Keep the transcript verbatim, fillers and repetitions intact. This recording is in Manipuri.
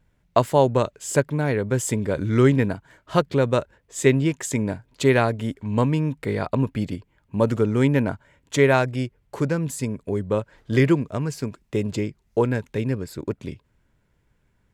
ꯑꯐꯥꯎꯕ ꯁꯛꯅꯥꯏꯔꯕꯁꯤꯡꯒ ꯂꯣꯏꯅꯅ ꯍꯛꯂꯕ ꯁꯦꯟꯌꯦꯛꯁꯤꯡꯅ ꯆꯦꯔꯥꯒꯤ ꯃꯃꯤꯡ ꯀꯌꯥ ꯑꯃ ꯄꯤꯔꯤ, ꯃꯗꯨꯒ ꯂꯣꯏꯅꯅ ꯆꯦꯔꯥꯒꯤ ꯈꯨꯗꯝꯁꯤꯡ ꯑꯣꯏꯕ ꯂꯤꯔꯨꯡ ꯑꯃꯁꯨꯡ ꯇꯦꯟꯖꯩ ꯑꯣꯟꯅ ꯇꯩꯅꯕꯁꯨ ꯎꯠꯂꯤ꯫